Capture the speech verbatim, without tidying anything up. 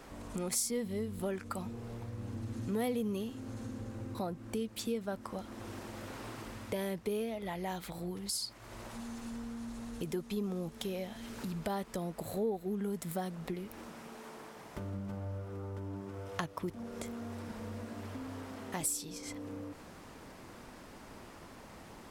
Monsieur veut volcan. Moi l'aîné, en des pieds vaquois, d'un bel la lave rose. Et depuis mon cœur, il bat en gros rouleau de vagues bleues. Écoute, assise.